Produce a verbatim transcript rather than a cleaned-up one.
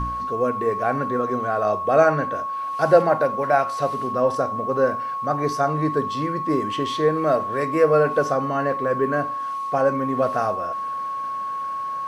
කවර්ඩේ ගන්නට ඒ වගේම ඔයාලා බලන්නට අද මට ගොඩාක් සතුටු දවසක්. මොකද මගේ සංගීත ජීවිතයේ විශේෂයෙන්ම රෙගේ වලට සම්මානයක් ලැබෙන පළවෙනි වතාව.